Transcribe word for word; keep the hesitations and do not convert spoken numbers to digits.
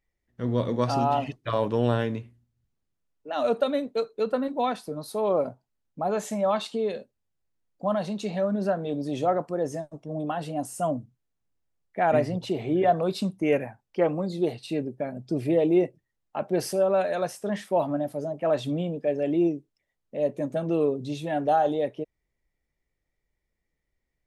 Eu, go- eu gosto do Ah, digital, do online. não, eu também, eu, eu também gosto, eu não sou. Mas assim, eu acho que quando a gente reúne os amigos e joga, por exemplo, uma imagem em ação, cara, a Uhum. gente ri a noite inteira, que é muito divertido, cara. Tu vê ali, a pessoa ela, ela se transforma, né? Fazendo aquelas mímicas ali, é, tentando desvendar ali